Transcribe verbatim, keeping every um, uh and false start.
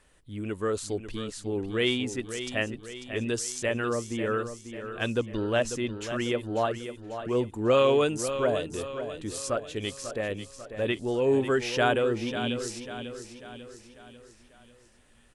Universal peace will raise its tent in the center of the earth, and the blessed tree of life will grow and spread to such an extent that it will overshadow the east.